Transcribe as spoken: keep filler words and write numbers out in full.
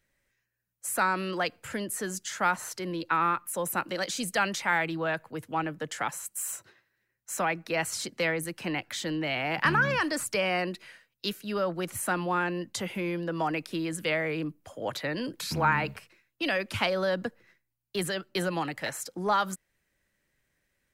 some like Prince's Trust in the Arts or something. Like she's done charity work with one of the trusts. So I guess she, there is a connection there. And mm. I understand if you are with someone to whom the monarchy is very important, mm. like, you know, Caleb is a is a monarchist, loves